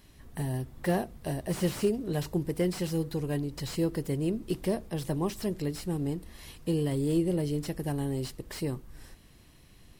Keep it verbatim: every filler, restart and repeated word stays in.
eh, que eh, exercim les competències d'autoorganització que tenim i que es demostren claríssimament en la llei de l'Agència Catalana d'Inspecció.